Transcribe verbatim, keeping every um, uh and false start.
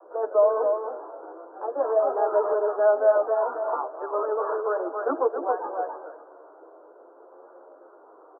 I get really nervous when you go there. It's really, really great. Super, super.